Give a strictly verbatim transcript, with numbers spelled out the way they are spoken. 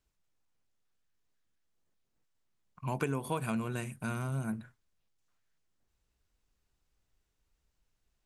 อ๋อเป็นโลคอลแถวนู้นเลยอ่า